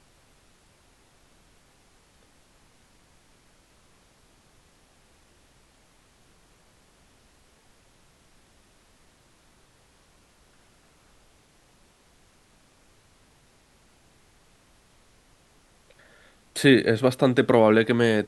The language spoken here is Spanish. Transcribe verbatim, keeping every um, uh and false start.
Sí, es bastante probable que me